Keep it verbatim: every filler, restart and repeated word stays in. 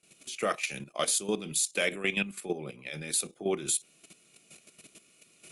destruction, I saw them staggering and falling, and their supporters